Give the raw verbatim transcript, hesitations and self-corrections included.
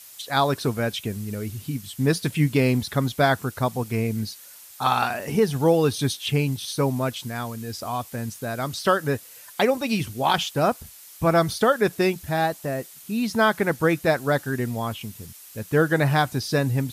Alex Ovechkin. You know, he, he's missed a few games, comes back for a couple games. Uh, his role has just changed so much now in this offense that I'm starting to, I don't think he's washed up, but I'm starting to think, Pat, that he's not going to break that record in Washington, that they're going to have to send him